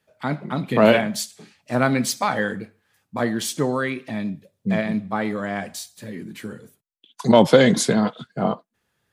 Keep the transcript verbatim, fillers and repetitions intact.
I'm, I'm convinced, right. and I'm inspired by your story and mm-hmm. and by your ads, to tell you the truth. Well, thanks. Yeah, yeah.